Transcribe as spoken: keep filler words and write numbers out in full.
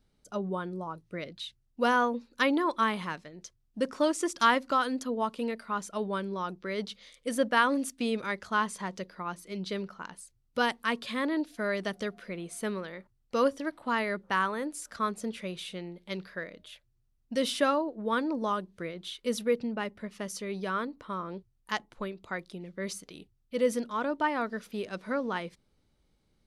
a one-log bridge. Well, I know I haven't. The closest I've gotten to walking across a one-log bridge is a balance beam our class had to cross in gym class. But I can infer that they're pretty similar. Both require balance, concentration, and courage. The show One Log Bridge is written by Professor Yan Pang at Point Park University. It is an autobiography of her life